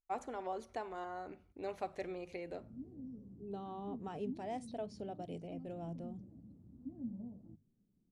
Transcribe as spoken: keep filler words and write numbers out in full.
provato una volta, ma non fa per me, credo. No, ma in palestra o sulla parete hai provato?